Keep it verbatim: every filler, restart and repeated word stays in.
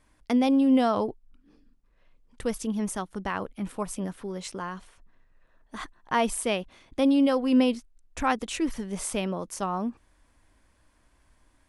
And then you know, twisting himself about and forcing a foolish laugh. I say, then you know we may try the truth of this same old song.